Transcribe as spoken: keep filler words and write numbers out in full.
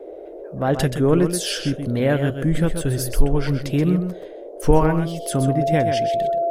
Walter Görlitz schrieb mehrere Bücher zu historischen Themen, vorrangig zur Militärgeschichte.